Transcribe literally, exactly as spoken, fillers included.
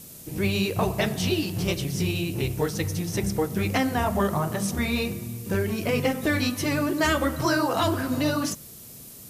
Three O M G, can't you see? Eight, four, six, two, six, four, three, and now we're on a spree. Thirty-eight and thirty-two, now we're blue. Oh, who knew?